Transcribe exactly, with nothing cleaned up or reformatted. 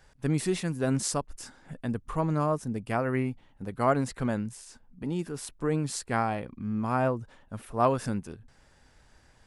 The musicians then supped, and the promenades and the gallery and the gardens commenced, beneath a spring sky, mild and flower-scented.